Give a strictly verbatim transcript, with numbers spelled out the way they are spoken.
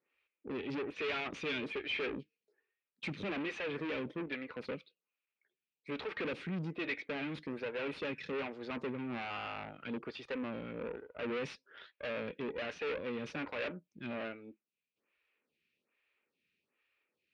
C'est un, c'est un, je, je, tu prends la messagerie Outlook de Microsoft. Je trouve que la fluidité d'expérience que vous avez réussi à créer en vous intégrant à, à l'écosystème euh, iOS euh, est, assez, est assez incroyable. Euh,